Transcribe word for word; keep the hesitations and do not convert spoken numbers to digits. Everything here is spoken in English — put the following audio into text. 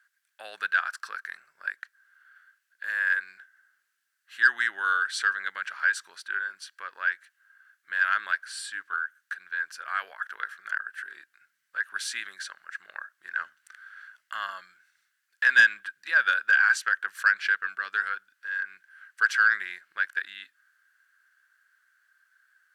all the dots clicking, like, and here we were serving a bunch of high school students, but like, man, I'm like super convinced that I walked away from that retreat, like receiving so much more, you know? Um, and then, yeah, the, the aspect of friendship and brotherhood and fraternity, like that you,